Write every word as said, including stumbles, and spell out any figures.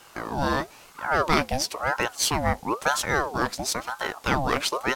Uh, our podcast story that show up with us or watching stuff like that, that will actually be